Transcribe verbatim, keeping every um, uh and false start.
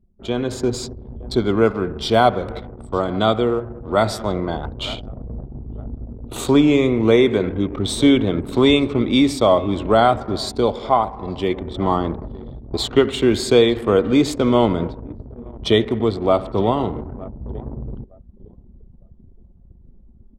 Genesis to the river Jabbok for another wrestling match. Fleeing Laban, who pursued him, fleeing from Esau, whose wrath was still hot in Jacob's mind. The scriptures say, for at least a moment, Jacob was left alone.